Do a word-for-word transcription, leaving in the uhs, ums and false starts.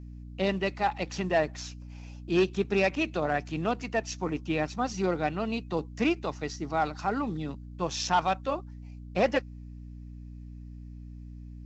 έντεκα εξήντα έξι. Η Κυπριακή τώρα κοινότητα της πολιτείας μας διοργανώνει το τρίτο φεστιβάλ χαλούμιου το Σάββατο έντεκα